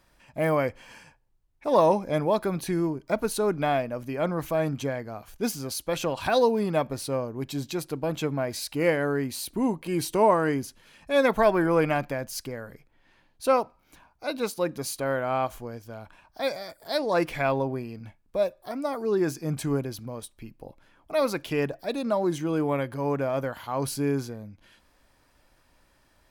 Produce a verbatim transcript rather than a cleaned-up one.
Anyway, hello and welcome to episode nine of the Unrefined Jagoff. This is a special Halloween episode, which is just a bunch of my scary, spooky stories, and they're probably really not that scary. So, I'd just like to start off with, uh, I, I, I like Halloween, but I'm not really as into it as most people. When I was a kid, I didn't always really want to go to other houses and